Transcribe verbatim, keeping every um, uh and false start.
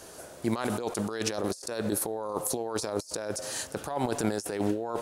You might have built a bridge out of a stud before, or floors out of studs. The problem with them is they warp